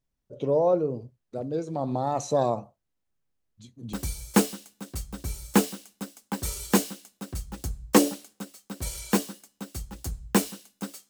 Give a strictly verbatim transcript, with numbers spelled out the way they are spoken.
Petróleo da mesma massa de, de